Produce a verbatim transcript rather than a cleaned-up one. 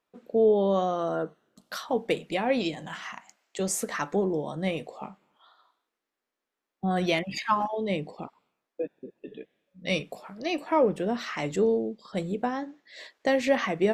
过靠北边一点的海，就斯卡布罗那一块儿，嗯，盐烧那一块儿。对对对对，那一块儿那一块儿我觉得海就很一般，但是海边